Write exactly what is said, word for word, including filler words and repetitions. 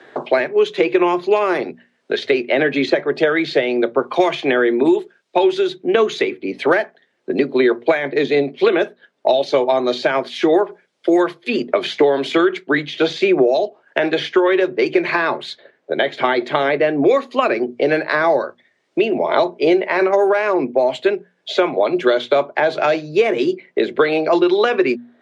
The plant was taken offline. The state energy secretary saying the precautionary move poses no safety threat. The nuclear plant is in Plymouth, also on the South Shore. Four feet of storm surge breached a seawall and destroyed a vacant house. The next high tide and more flooding in an hour. Meanwhile, in and around Boston, someone dressed up as a Yeti is bringing a little levity